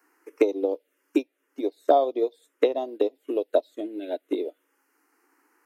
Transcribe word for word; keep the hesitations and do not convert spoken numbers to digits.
que los ictiosaurios eran de flotación negativa.